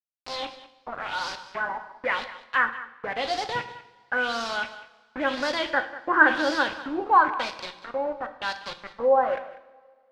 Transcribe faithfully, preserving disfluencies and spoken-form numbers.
เดี๋ยวอ่ะเดี๋ยวได้ได้ได้เออยังไม่ได้จัดการสถานที่บอลแต่งยังไม่ได้จัดการผลด้วย